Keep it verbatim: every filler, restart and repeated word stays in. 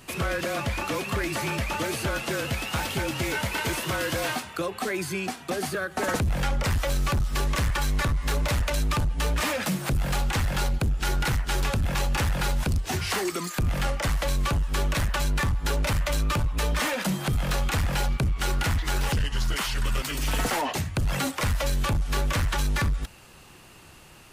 Murder, go crazy, berserker. I killed it, it's murder. Go crazy, berserker. Yeah. Show them. Yeah. Change the station with a new shit.